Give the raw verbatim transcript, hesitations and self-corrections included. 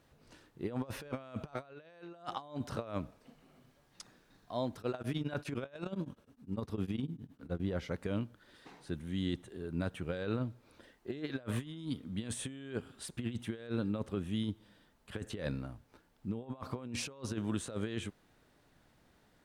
Et on va faire un parallèle entre, entre la vie naturelle, notre vie, la vie à chacun, cette vie naturelle, et la vie, bien sûr, spirituelle, notre vie chrétienne. Nous remarquons une chose, et vous le savez, je